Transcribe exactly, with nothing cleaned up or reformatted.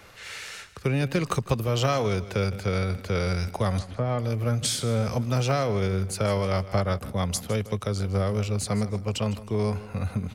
które nie tylko podważały te, te, te kłamstwa, ale wręcz obnażały cały aparat kłamstwa i pokazywały, że od samego początku